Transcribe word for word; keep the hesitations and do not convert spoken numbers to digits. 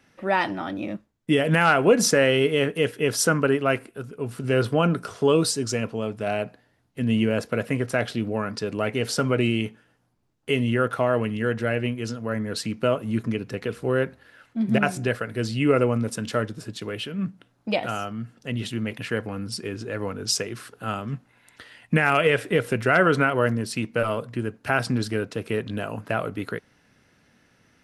ratting on you. Yeah, now I would say if if, if somebody like if there's one close example of that in the U S, but I think it's actually warranted. Like if somebody in your car when you're driving isn't wearing their seatbelt, you can get a ticket for it. That's Hmm. different because you are the one that's in charge of the situation. Yes. Um, and you should be making sure everyone's is everyone is safe. Um, now if if the driver's not wearing their seatbelt, do the passengers get a ticket? No, that would be great.